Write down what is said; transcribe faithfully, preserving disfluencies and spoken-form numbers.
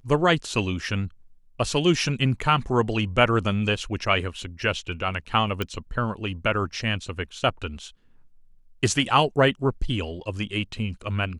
The right solution, a solution incomparably better than this which I have suggested on account of its apparently better chance of acceptance, is the outright repeal of the eighteenth Amendment.